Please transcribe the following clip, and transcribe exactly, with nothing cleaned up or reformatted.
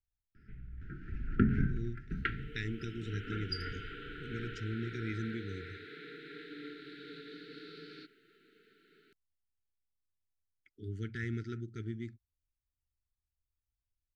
Time का कुछ रहता नहीं था, मेरा छोड़ने का रीज़न भी बहुत है। ओवर टाइम मतलब वो कभी भी